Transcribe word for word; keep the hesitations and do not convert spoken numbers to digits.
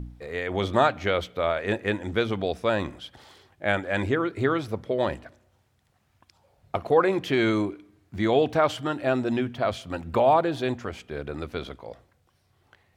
It was not just uh, in, in invisible things. And, and here, here's the point. According to the Old Testament and the New Testament, God is interested in the physical.